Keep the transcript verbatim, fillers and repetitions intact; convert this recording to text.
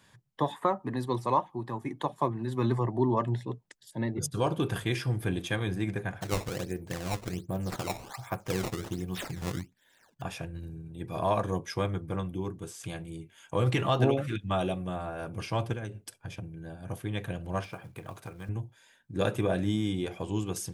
تحفه بالنسبه لصلاح، وتوفيق تحفه بالنسبه لليفربول وارن سلوت السنه دي. بس برضه تخيشهم في التشامبيونز ليج ده كان حاجة قوية جدا، يعني هو كان يتمنى صلاح حتى يخرج يجي نص نهائي عشان يبقى أقرب شوية من البالون دور. بس يعني هو يمكن اه هو دلوقتي لما لما برشلونة طلعت عشان رافينيا كان المرشح يمكن أكتر منه، دلوقتي بقى ليه حظوظ. بس